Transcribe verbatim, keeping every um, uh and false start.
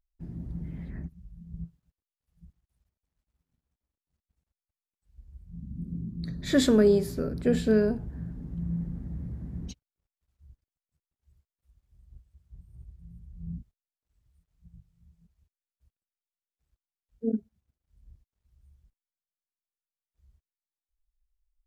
是什么意思？就是